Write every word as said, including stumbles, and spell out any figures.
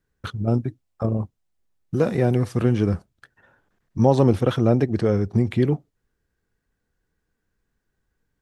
اللي عندك اه لا يعني في الرينج ده. معظم الفراخ اللي عندك بتبقى اتنين كيلو.